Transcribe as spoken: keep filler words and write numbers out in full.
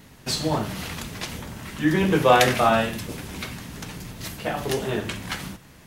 minus one. You're going to divide by capital N.